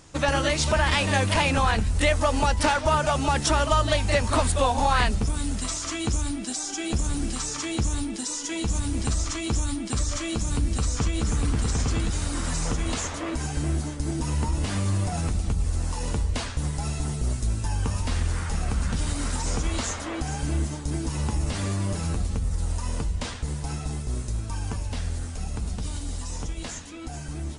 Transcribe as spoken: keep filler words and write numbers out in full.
Without a leash, but I ain't no canine. They're on my tie, ride on my trail, I'll leave them cops behind. Run the streets, run the streets, run the streets, run the streets, run the streets, run the streets, run the streets, run the streets, run the streets.